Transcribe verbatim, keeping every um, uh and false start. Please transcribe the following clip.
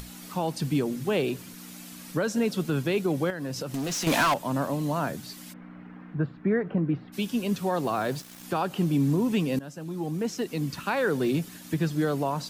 call to be awake resonates with the vague awareness of missing out on our own lives. The Spirit can be speaking into our lives, God can be moving in us, and we will miss it entirely because we are lost